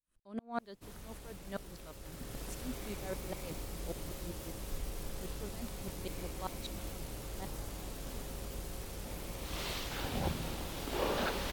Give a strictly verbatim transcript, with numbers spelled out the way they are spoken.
Oh no wonder took no further notice of them. It seemed to be very lame and old indeed, which prevented his being obliged to